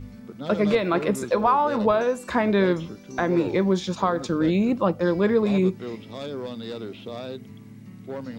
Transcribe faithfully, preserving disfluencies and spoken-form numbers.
Like again, like it's while it was kind of, I mean, it was just hard to read. Like they're literally.